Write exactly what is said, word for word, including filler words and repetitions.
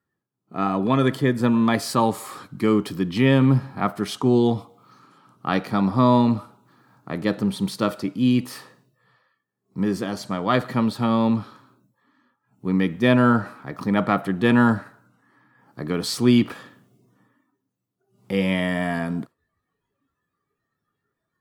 Uh, one of the kids and myself go to the gym after school. I come home. I get them some stuff to eat. Miz S, my wife, comes home. We make dinner. I clean up after dinner. I go to sleep. And